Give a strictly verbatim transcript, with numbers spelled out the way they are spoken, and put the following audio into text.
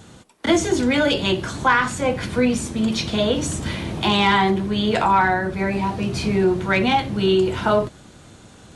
This is really a classic free speech case, and we are very happy to bring it. We hope